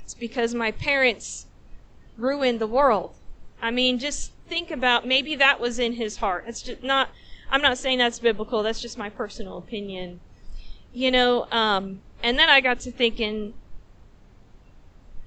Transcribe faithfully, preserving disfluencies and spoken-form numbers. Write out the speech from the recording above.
It's because my parents ruined the world. I mean, just think about, maybe that was in his heart. It's just not, I'm not saying that's biblical, that's just my personal opinion. You know, um, and then I got to thinking,